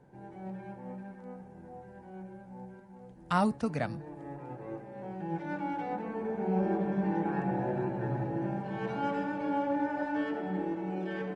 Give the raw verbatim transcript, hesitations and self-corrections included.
Autogram.